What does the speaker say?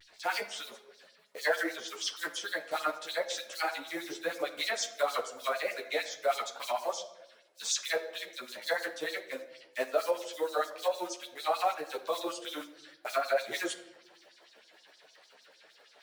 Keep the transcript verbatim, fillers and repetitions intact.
types of areas of scripture and context and try to use them against God's way and against God's cause. The skeptic and the heretic and, and those who are opposed to God and opposed to uh, his